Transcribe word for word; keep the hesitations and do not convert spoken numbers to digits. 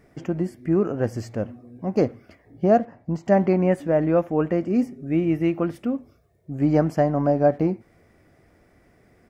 to this pure resistor. Okay, here instantaneous value of voltage is V is equals to Vm sin omega t.